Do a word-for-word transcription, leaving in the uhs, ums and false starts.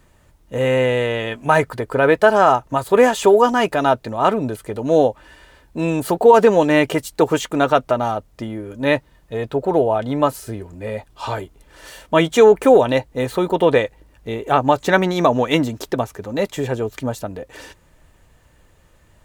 えー、マイクで比べたら、まあそれはしょうがないかなっていうのはあるんですけども、うん、そこはでもね、ケチッと欲しくなかったなっていうね、えー、ところはありますよね。はい。まあ一応今日はね、えー、そういうことで、えー、あ、まあちなみに今もうエンジン切ってますけどね、駐車場着きましたんで。